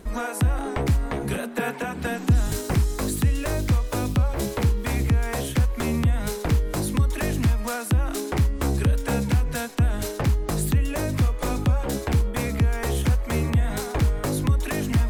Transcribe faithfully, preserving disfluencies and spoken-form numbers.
Глаза, гра-та-та-та-та. Стреляй, па-па-па, убегаешь от меня. Смотришь мне в глаза, гра-та-та-та-та. Стреляй, па-па-па, убегаешь от меня. Смотришь мне в глаза.